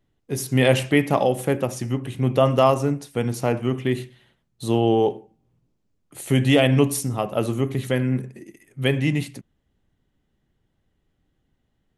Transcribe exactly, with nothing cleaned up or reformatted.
es mir erst später auffällt, dass sie wirklich nur dann da sind, wenn es halt wirklich so für die einen Nutzen hat. Also wirklich, wenn, wenn die nicht